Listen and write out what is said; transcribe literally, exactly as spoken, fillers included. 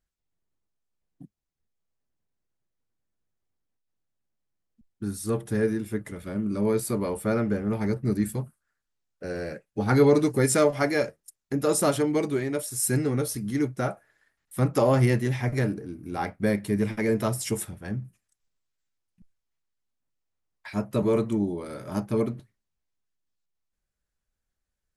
بالظبط، هي دي الفكرة، فاهم؟ اللي هو لسه بقوا فعلا بيعملوا حاجات نظيفة. آه وحاجة برضو كويسة، وحاجة انت اصلا عشان برضو ايه نفس السن ونفس الجيل وبتاع، فانت اه هي دي الحاجة اللي عاجباك، هي دي الحاجة اللي انت عايز تشوفها، فاهم؟ حتى برضو آه، حتى برضو